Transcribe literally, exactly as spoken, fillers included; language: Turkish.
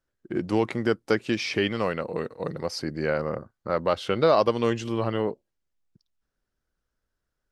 e, The Walking Dead'daki şeyinin oyna, oy- oynamasıydı yani. Ha, başlarında adamın oyunculuğu hani o